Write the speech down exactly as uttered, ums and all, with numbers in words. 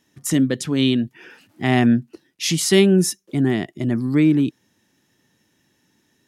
It's in between. Um, she sings in a in a really